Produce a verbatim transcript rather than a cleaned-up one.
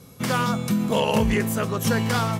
Powiedz, co go czeka.